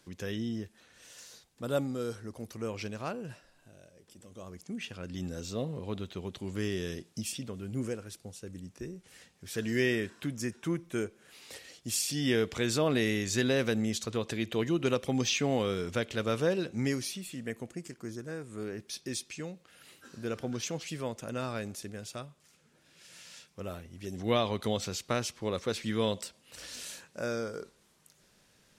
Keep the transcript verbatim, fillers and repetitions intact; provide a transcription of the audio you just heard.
Boutaï, Madame euh, le contrôleur général, euh, qui est encore avec nous, chère Adeline Hazan, heureux de te retrouver euh, ici dans de nouvelles responsabilités. Vous saluez toutes et toutes euh, ici euh, présents les élèves administrateurs territoriaux de la promotion euh, Vaclav-Havel, mais aussi, si j'ai bien compris, quelques élèves euh, espions de la promotion suivante, Hannah Arendt, c'est bien ça? Voilà, ils viennent voir comment ça se passe pour la fois suivante. Euh,